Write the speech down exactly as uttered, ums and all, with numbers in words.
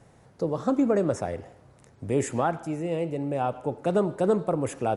तो वहाँ भी बड़े मसाइल हैं, बेशुमार चीज़ें हैं जिनमें आपको कदम कदम पर मुश्किलात